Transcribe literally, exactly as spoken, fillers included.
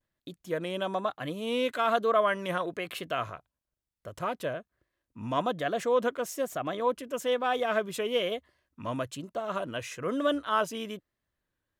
इत्यनेन मम अनेकाः दूरवाण्यः उपेक्षिताः, तथा च मम जलशोधकस्य समयोचितसेवायाः विषये मम चिन्ताः न शृण्वन् आसीदिति।